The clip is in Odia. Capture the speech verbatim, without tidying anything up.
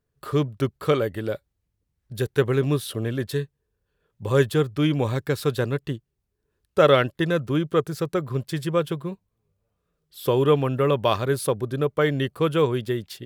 ଖୁବ୍ ଦୁଃଖ ଲାଗିଲା, ଯେତେବେଳେ ମୁଁ ଶୁଣିଲି ଯେ ଭଏଜର ଦୁଇ ମହାକାଶ ଯାନଟି ତା'ର ଆଣ୍ଟିନା ଦୁଇ ପ୍ରତିଶତ ଘୁଞ୍ଚିଯିବା ଯୋଗୁଁ ସୌରମଣ୍ଡଳ ବାହାରେ ସବୁଦିନ ପାଇଁ ନିଖୋଜ ହୋଇଯାଇଛି।